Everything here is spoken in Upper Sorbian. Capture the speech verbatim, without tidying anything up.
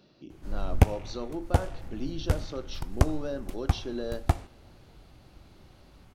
Na wobzoru pak bliža so ćmowe mróčele.